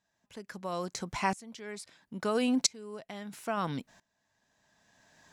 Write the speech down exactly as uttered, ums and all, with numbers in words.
applicable to passengers going to and from